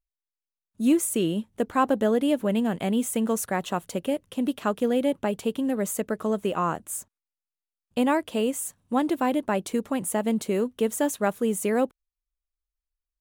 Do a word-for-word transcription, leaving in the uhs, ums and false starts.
You see, the probability of winning on any single scratch-off ticket can be calculated by taking the reciprocal of the odds. In our case, one divided by two point seven two gives us roughly zero